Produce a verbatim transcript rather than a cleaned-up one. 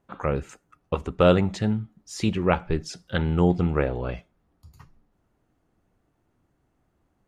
outgrowth of the Burlington, Cedar Rapids and Northern Railway.